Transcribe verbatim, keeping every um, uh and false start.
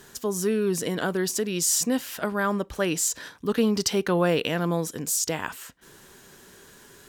Zoos in other cities sniff around the place, looking to take away animals and staff.